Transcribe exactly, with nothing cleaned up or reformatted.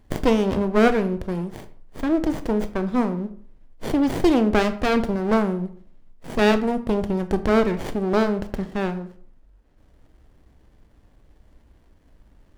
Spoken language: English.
staying in a watering place some distance from home, she was sitting by a fountain alone, sadly thinking of the daughter she longed to have.